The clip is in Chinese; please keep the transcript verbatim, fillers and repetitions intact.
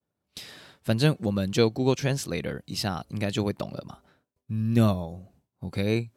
反正我们就 Google Translator 一下，应该就会懂了嘛。No，OK，、okay?